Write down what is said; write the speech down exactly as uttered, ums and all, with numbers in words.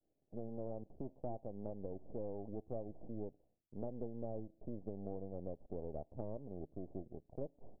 I mean, they're on two o'clock on Monday, so you'll probably see it Monday night, Tuesday morning on Nets Daily dot com, and we appreciate your clicks.